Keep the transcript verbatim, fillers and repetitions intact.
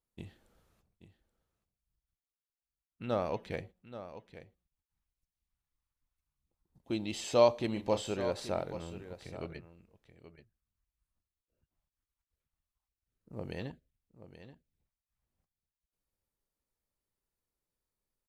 No, ok. No, ok. Quindi so che mi posso rilassare. non- Ok, va bene. Ok, va bene. Va bene. Va bene.